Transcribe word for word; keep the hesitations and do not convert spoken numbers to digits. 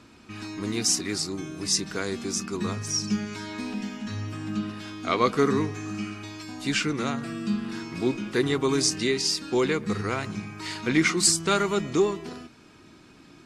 мне слезу высекает из глаз. А вокруг тишина, будто не было здесь поля брани, лишь у старого дота